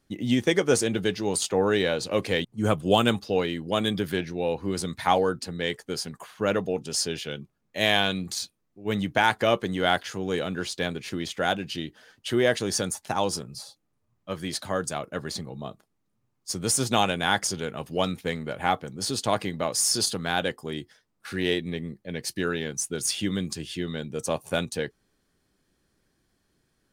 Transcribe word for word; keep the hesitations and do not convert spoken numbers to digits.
You think of this individual story as, okay, you have one employee, one individual who is empowered to make this incredible decision. And when you back up and you actually understand the Chewy strategy, Chewy actually sends thousands of these cards out every single month. So this is not an accident of one thing that happened. This is talking about systematically creating an experience that's human to human, that's authentic,